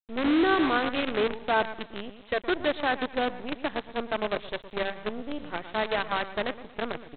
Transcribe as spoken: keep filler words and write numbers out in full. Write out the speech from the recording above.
मुन्ना मांगे मेन्साब् इति चतुर्दशाधिक द्विसहस्रं तमवर्षस्य हिन्दीभाषायाः चलच्चित्रमस्ति।